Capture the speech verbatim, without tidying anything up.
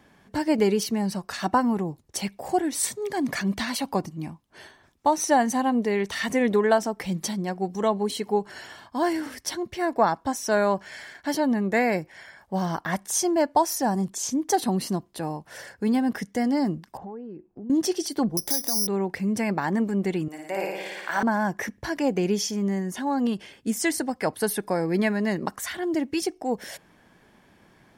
급하게 내리시면서 가방으로 제 코를 순간 강타하셨거든요. 버스 안 사람들 다들 놀라서 괜찮냐고 물어보시고 아유 창피하고 아팠어요 하셨는데 와 아침에 버스 안은 진짜 정신없죠. 왜냐면 그때는 거의 움직이지도 못할 정도로 굉장히 많은 분들이 있는데 아마 급하게 내리시는 상황이 있을 수밖에 없었을 거예요. 왜냐면은 막 사람들이 삐짓고